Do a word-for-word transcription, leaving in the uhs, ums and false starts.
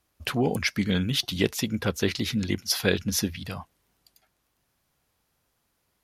Natur und spiegeln nicht die jetzigen tatsächlichen Lebensverhältnisse wider.